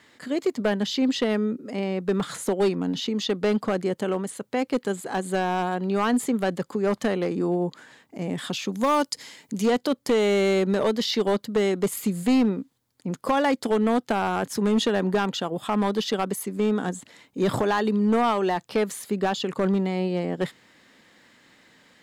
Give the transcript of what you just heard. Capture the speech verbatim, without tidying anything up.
קריטית באנשים שהם במחסורים, אנשים שבין כה הדיאטה לא מספקת, אז, אז הניואנסים והדקויות האלה יהיו חשובות. דיאטות מאוד עשירות בסיבים, עם כל היתרונות העצומים שלהם גם, כשארוחה מאוד עשירה בסיבים, אז היא יכולה למנוע או לעכב ספיגה של כל מיני רכיבים.